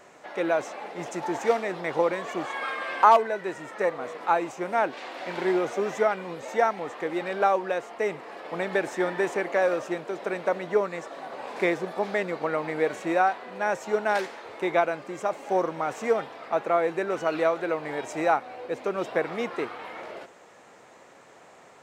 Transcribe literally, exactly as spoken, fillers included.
que las instituciones mejoren sus aulas de sistemas. Adicional, en Río Sucio anunciamos que viene el aula STEM, una inversión de cerca de doscientos treinta millones, que es un convenio con la Universidad Nacional que garantiza formación a través de los aliados de la universidad. Esto nos permite